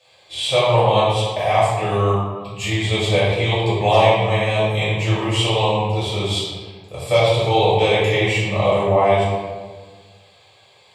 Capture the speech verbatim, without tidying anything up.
several months after Jesus had healed the blind man in Jerusalem. This is the festival of dedication, otherwise